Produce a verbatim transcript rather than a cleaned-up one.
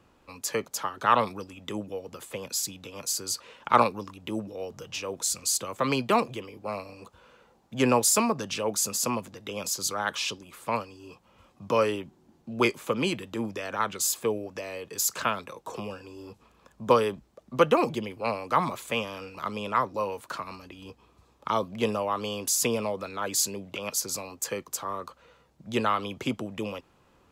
on TikTok. I don't really do all the fancy dances. I don't really do all the jokes and stuff. I mean, don't get me wrong. You know, some of the jokes and some of the dances are actually funny, but with, for me to do that, I just feel that it's kind of corny. But but don't get me wrong, I'm a fan. I mean, I love comedy. I, you know, I mean, seeing all the nice new dances on TikTok, you know, I mean, people doing